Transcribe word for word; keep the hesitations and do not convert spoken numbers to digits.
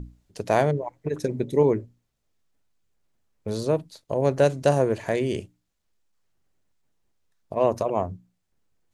تتعامل مع عملة البترول. بالظبط، هو ده الذهب الحقيقي. اه طبعا.